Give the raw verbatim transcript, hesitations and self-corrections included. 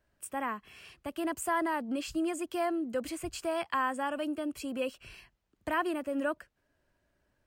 stará. Tak je napsána dnešním jazykem, dobře se čte a zároveň ten příběh právě na ten rok